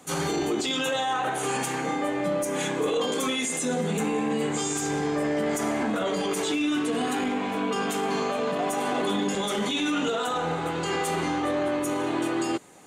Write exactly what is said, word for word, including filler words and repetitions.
Would you laugh? Oh, please tell me this. Now would you die for the one you love?